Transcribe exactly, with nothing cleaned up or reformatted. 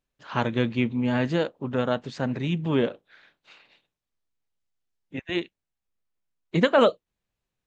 Harga gamenya aja udah ratusan ribu ya. Itu itu kalau